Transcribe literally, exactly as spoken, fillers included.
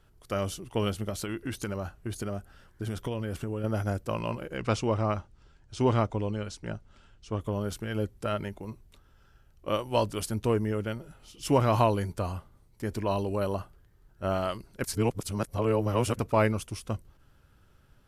kun tämä on kolonialismin kanssa yhtenevä, yhtenevä. Esimerkiksi kolonialismi voidaan nähdä, että on, on epäsuoraa ja suoraa kolonialismia. Suora kolonialismi edellyttää niin kuin, ä, valtiollisten toimijoiden suoraa hallintaa tietyllä alueella. Ä, painostusta.